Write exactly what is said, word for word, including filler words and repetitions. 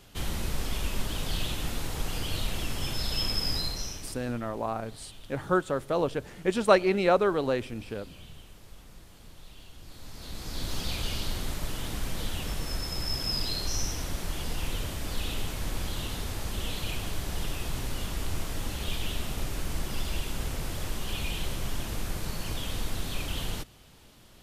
Sin in our lives. It hurts our fellowship. It's just like any other relationship.